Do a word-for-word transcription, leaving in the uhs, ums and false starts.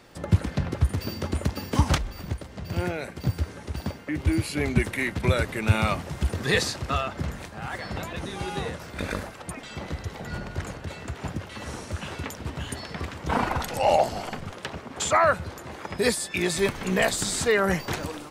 Uh, you do seem to keep blacking out. This, uh, I got nothing to do with this. Oh, sir, this isn't necessary.